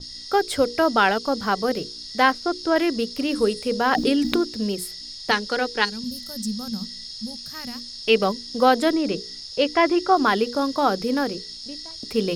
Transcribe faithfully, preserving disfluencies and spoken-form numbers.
ଏକ ଛୋଟ ବାଳକ ଭାବରେ ଦାସତ୍ୱରେ ବିକ୍ରି ହୋଇଥିବା ଇଲତୁତମିଶ ତାଙ୍କର ପ୍ରାରମ୍ଭିକ ଜୀବନ ବୁଖାରା ଏବଂ ଗଜନିରେ ଏକାଧିକ ମାଲିକଙ୍କ ଅଧୀନରେ ବିତାଇଥିଲେ।